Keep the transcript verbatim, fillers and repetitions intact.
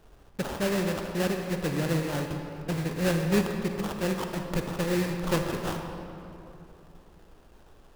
تختلف الاختيار اختيار العادي النسبة تختلف عن تختلف الكونسبت